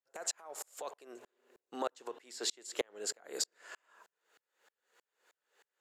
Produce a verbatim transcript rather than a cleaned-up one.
That's how fucking much of a piece of shit scammer this guy is.